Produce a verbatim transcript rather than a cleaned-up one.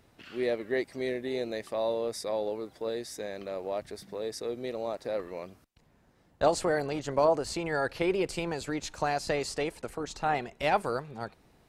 We have a great community, and they follow us all over the place and uh, watch us play, so it would mean a lot to everyone. Elsewhere in Legion Ball, the senior Arcadia team has reached Class A state for the first time ever. Our